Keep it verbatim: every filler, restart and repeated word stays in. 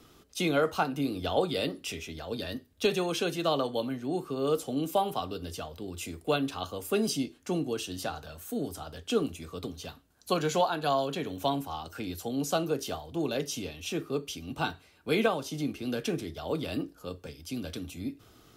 进而判定谣言只是谣言。这就涉及到了我们如何从方法论的角度去观察和分析中国时下的复杂的证据和动向。作者说，按照这种方法，可以从三个角度来检视和评判围绕习近平的政治谣言和北京的政局。